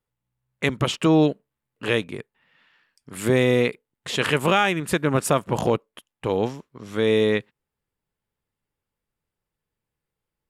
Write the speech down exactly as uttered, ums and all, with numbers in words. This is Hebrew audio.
הם פשטו רגל. וכשחברה היא נמצאת במצב פחות טוב,